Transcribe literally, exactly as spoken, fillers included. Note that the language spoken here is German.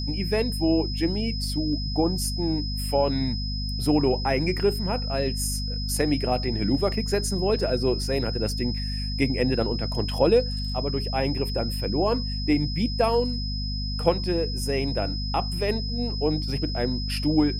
ein Event, wo Jimmy zugunsten von Solo eingegriffen hat, als Sammy gerade den Helluva-Kick setzen wollte. Also Zayn hatte das Ding gegen Ende dann unter Kontrolle, aber durch Eingriff dann verloren. Den Beatdown konnte Zayn dann abwenden und sich mit einem Stuhl